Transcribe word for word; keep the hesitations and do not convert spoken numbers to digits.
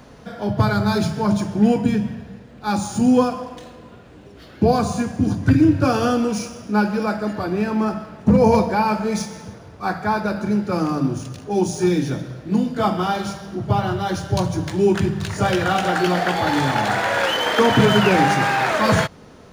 Ao Paraná Esporte Clube a sua posse por trinta anos na Vila Campanema, prorrogáveis a cada trinta anos. Ou seja, nunca mais o Paraná Esporte Clube sairá da Vila Campanema. Então, presidente, faço